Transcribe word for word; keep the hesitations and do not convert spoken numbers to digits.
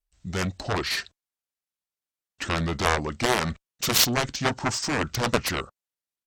then push. Turn the dial again to select your preferred temperature.